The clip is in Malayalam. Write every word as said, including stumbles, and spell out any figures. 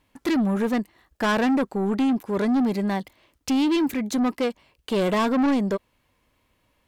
രാത്രി മുഴുവൻ കറണ്ട് കൂടിയും കുറഞ്ഞുമിരുന്നാൽ ടിവിയും ഫ്രിഡ്ജുമൊക്കെ കേടാകുമോ എന്തോ.